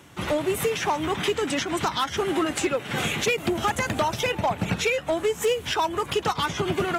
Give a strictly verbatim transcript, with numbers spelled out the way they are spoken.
OBC সংরক্ষিত যে সমস্ত আসনগুলো ছিল সেই দু হাজার দশের পর সেই ওবিসি সংরক্ষিত আসনগুলোর